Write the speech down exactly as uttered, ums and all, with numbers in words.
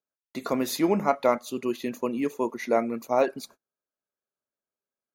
Die Kommission hat dazu durch den von ihr vorgeschlagenen Verhaltenskodex